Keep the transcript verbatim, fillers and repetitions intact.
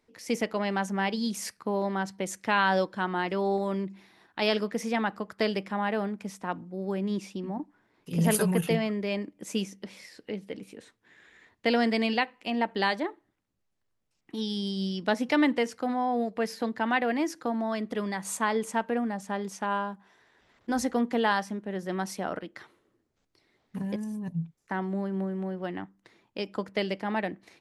Si se come más marisco, más pescado, camarón. Hay algo que se llama cóctel de camarón, que está buenísimo, que es Y eso es algo que muy te rico. venden, sí, es, es delicioso. Te lo venden en la, en la playa y básicamente es como, pues son camarones como entre una salsa, pero una salsa, no sé con qué la hacen, pero es demasiado rica. Ah, Está muy, muy, muy bueno. El cóctel de camarón.